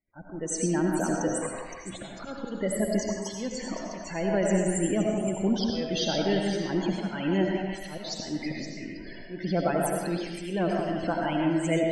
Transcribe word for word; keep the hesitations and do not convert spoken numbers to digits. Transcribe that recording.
des Finanzamtes. Im Stadtrat wurde deshalb diskutiert, ob die teilweise sehr hohen Grundsteuerbescheide für manche Vereine falsch sein könnten, möglicherweise durch Fehler von den Vereinen selbst.